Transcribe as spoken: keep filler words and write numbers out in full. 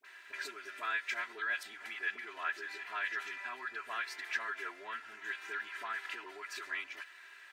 Exo is a five-traveler S U V that utilizes a hydrogen-powered device to charge a one hundred thirty-five kilowatt arrangement.